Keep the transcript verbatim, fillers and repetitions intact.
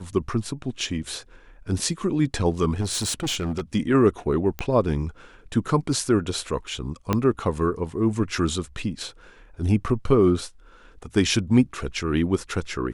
of the principal chiefs and secretly tell them his suspicion that the Iroquois were plotting to compass their destruction under cover of overtures of peace, and he proposed that they should meet treachery with treachery.